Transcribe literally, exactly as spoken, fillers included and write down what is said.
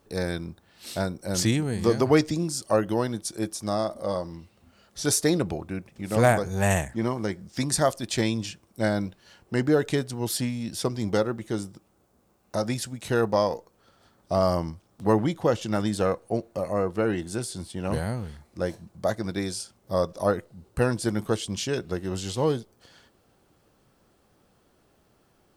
and and and sí, wey, the, yeah. the way things are going, it's it's not um, sustainable, dude. You know, Flat like, land. You know, like things have to change, and maybe our kids will see something better because at least we care about um, where we question at least our our very existence. You know, yeah, like back in the days, uh, our parents didn't question shit. Like it was just always.